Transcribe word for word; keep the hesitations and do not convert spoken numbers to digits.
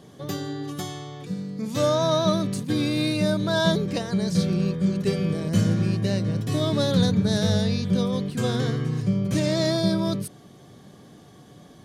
Won't be a man 悲しくて涙が止まらない時は